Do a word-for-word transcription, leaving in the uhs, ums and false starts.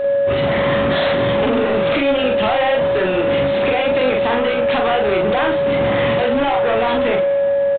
Feeling tired and scraping something covered with dust is not romantic.